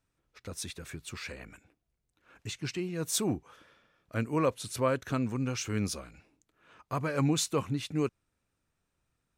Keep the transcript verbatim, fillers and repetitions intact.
statt sich dafür zu schämen. Ich gestehe ja zu, ein Urlaub zu zweit kann wunderschön sein. Aber er muss doch nicht nur